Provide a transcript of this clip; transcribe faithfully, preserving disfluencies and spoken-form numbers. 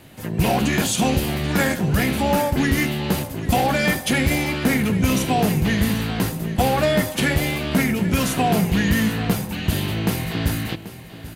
Lord, just hope let it rain for a week. For they can't pay the bills for me. For they can't pay the bills for me.